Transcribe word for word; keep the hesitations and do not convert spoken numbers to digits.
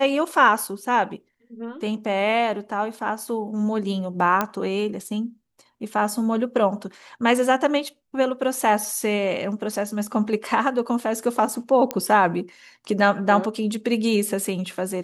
aí eu faço, sabe? Uhum. Tempero e tal, e faço um molhinho, bato ele assim, e faço um molho pronto. Mas exatamente pelo processo ser um processo mais complicado, eu confesso que eu faço pouco, sabe? Que dá, dá um pouquinho de preguiça, assim, de fazer